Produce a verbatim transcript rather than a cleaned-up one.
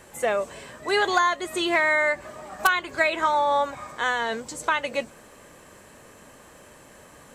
So we would love to see her find a great home, um, just find a good